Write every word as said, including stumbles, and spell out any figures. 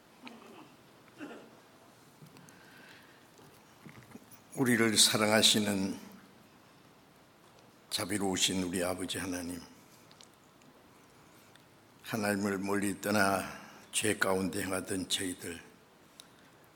우리를 사랑하시는 자비로우신 우리 아버지 하나님, 하나님을 멀리 떠나 죄 가운데 행하던 저희들